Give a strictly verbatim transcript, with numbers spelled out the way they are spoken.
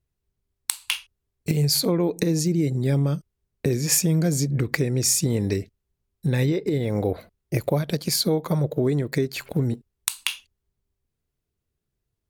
Ensolo ezirya ennyama ezisinga zidduka emisinde naye engo ekwata kisooka mu kuwenyuka ekikumi.